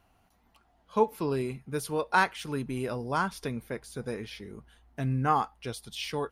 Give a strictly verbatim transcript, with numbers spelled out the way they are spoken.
Hopefully, this will actually be a lasting fix to the issue, and not just a short